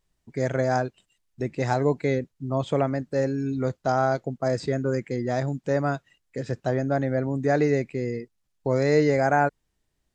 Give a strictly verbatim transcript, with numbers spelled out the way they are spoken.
que es real, de que es algo que no solamente él lo está compadeciendo, de que ya es un tema que se está viendo a nivel mundial y de que puede llegar a